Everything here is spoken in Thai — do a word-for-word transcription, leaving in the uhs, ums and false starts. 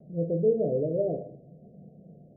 เราจะไม่ไหวแล้วว่า